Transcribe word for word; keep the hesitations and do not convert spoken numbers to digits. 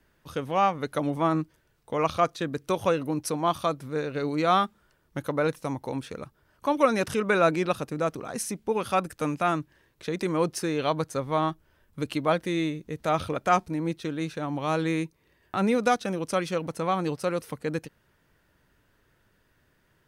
בחברה, וכמובן כל אחת שבתוך הארגון צומחת וראויה, מקבלת את המקום שלה. קודם כל אני אתחיל בלהגיד לך, את יודעת, אולי סיפור אחד קטנטן, כשהייתי מאוד צעירה בצבא, וקיבלתי את ההחלטה הפנימית שלי שאמרה לי, אני יודעת שאני רוצה להישאר בצבא, ואני רוצה להיות מפקדת.